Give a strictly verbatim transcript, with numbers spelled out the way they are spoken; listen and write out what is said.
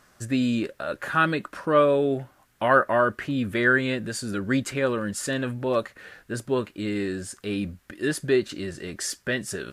the uh, Comic Pro R R P variant. This is the retailer incentive book. This book is a this bitch is expensive.